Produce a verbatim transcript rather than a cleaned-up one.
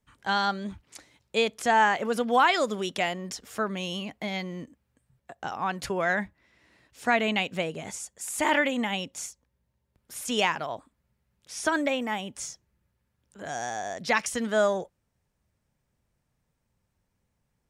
Um, it uh, it was a wild weekend for me in uh, on tour. Friday night Vegas, Saturday night Seattle, Sunday night uh, Jacksonville.